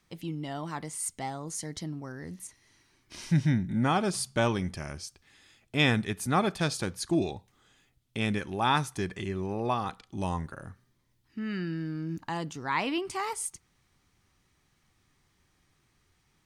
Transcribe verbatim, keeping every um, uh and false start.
if you know how to spell certain words? Not a spelling test. And it's not a test at school. And it lasted a lot longer. Hmm, a driving test?